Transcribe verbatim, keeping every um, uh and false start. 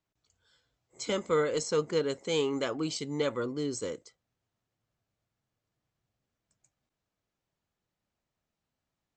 Temper is so good a thing that we should never lose it.